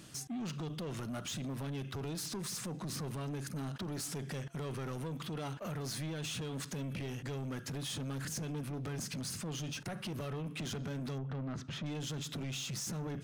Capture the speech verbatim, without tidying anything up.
już gotowe na przyjmowanie turystów, sfokusowanych na turystykę rowerową, która rozwija się w tempie geometrycznym, a chcemy w Lubelskim stworzyć takie warunki, że będą do nas przyjeżdżać turyści z całej